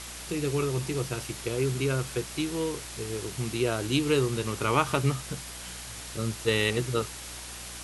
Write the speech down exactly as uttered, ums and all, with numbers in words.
estoy de acuerdo contigo, o sea, si que hay un día festivo, eh, un día libre donde no trabajas, ¿no? Entonces, eso,